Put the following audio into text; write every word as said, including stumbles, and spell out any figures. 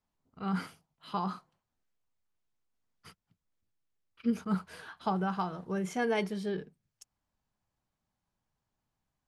嗯，好，好的好的，我现在就是